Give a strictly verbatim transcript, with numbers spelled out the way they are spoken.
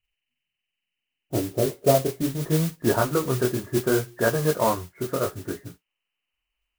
Um Hochplan beschließen können, die Handlung unter dem Titel "Getting It On" zu veröffentlichen.